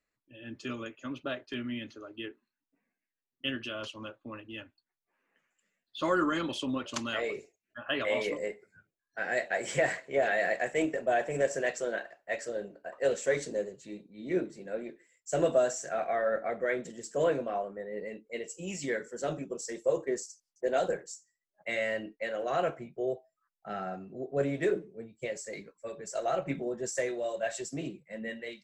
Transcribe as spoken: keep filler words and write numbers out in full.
until it comes back to me, until I get energized on that point again. Sorry to ramble so much on that. Hey, hey, hey I, I, yeah, yeah, I, I think that, but I think that's an excellent, excellent illustration there that you, you use. You know, you, some of us, our, our brains are just going a mile a minute, and, and it's easier for some people to stay focused than others. And, and a lot of people, um, what do you do when you can't stay focused? A lot of people will just say, well, that's just me. And then they